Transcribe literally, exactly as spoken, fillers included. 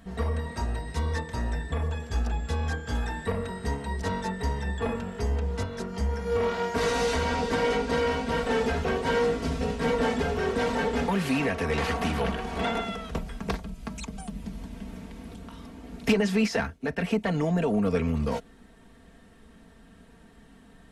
Olvídate del efectivo. Tienes Visa, la tarjeta número uno del mundo.